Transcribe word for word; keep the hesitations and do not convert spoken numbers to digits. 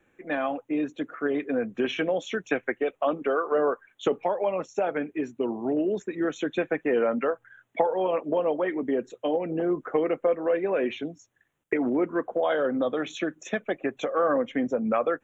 Now is to create an additional certificate under, remember, so Part one oh seven is the rules that you're certificated under. Part one oh eight would be its own new Code of Federal Regulations. It would require another certificate to earn, which means another